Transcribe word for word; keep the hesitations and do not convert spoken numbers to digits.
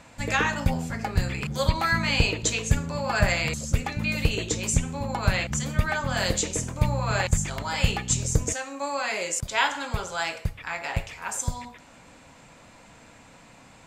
The guy the whole freaking movie. Little Mermaid, chasing a boy. Sleeping Beauty, chasing a boy. Cinderella, chasing a boy. Snow White, chasing seven boys. Jasmine was like, I got a castle.